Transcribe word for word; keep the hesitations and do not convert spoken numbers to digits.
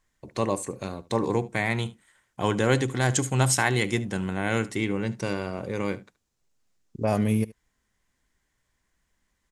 ابطال أفر... آه، ابطال اوروبا يعني، او الدوريات دي كلها هتشوف منافسه عاليه جدا من العيار التقيل، ولا انت ايه رايك؟ لا، مية.